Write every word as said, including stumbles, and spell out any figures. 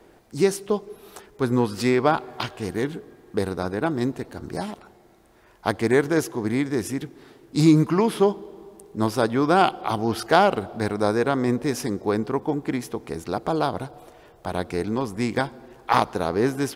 Y esto pues nos lleva a querer verdaderamente cambiar, a querer descubrir, decir, e incluso nos ayuda a buscar verdaderamente ese encuentro con Cristo, que es la palabra, para que Él nos diga a través de su